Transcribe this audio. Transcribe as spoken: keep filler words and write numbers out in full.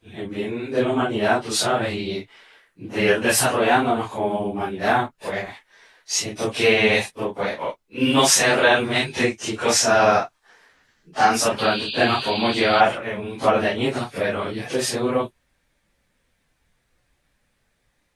el bien de la humanidad, tú sabes, y de ir desarrollándonos como humanidad, pues siento que esto, pues, no sé realmente qué cosa tan sorprendente nos podemos llevar en un par de añitos, pero yo estoy seguro